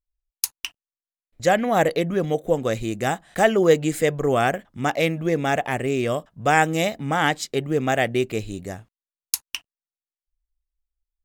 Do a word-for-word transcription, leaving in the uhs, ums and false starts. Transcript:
Januar e dwe mokwongo e higa, kaluwe gi Februar ma en dwe mar ariyo, bang'e Mach e dwe mar adek e higa.